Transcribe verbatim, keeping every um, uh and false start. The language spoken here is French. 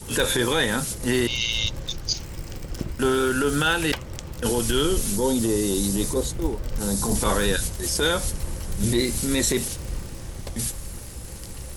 tout à fait vrai. Hein. Et le, le mâle est numéro deux. Bon, il est, il est costaud hein, comparé à ses sœurs, mais, mais c'est